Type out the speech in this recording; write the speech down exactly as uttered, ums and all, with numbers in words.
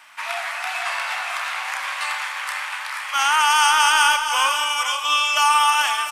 My boat of life